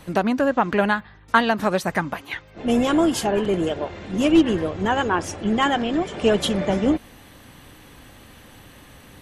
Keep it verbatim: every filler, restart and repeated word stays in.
El Ayuntamiento de Pamplona han lanzado esta campaña. Me llamo Isabel de Diego y he vivido nada más y nada menos que ochenta y uno